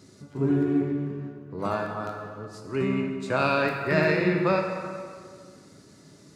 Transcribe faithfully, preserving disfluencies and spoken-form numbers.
Sweet last reach I gave up